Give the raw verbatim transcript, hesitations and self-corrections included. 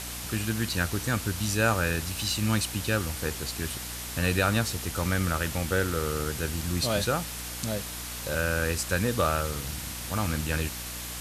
Prise de but, il y a un côté un peu bizarre et difficilement explicable en fait, parce que l'année dernière c'était quand même la ribambelle, euh, David Luiz, ouais. tout ça. Ouais. Euh, et cette année, bah, euh, voilà, on aime bien les